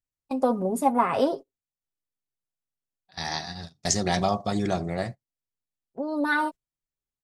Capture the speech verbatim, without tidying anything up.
Anh tôi muốn xem lại ý. À, bà xem lại bao bao nhiêu lần rồi đấy? Ừ, mai